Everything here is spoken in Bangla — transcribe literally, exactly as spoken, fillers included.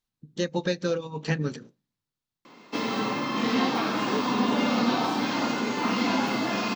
কে পোপে তোর ফ্যান বলতে পারো।